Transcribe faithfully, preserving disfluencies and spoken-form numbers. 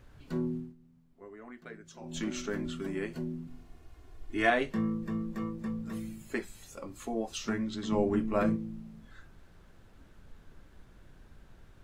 where we only play the top two strings for the E. The A, the fifth and fourth strings is all we play.